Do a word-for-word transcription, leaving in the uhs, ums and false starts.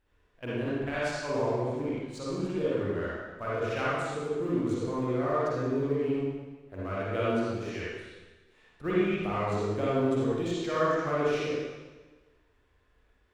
and then passed along the fleet, saluted everywhere by the shouts of the crews upon the yards and in the rigging, and by the guns of the ships. Three thousand guns were discharged by the ship,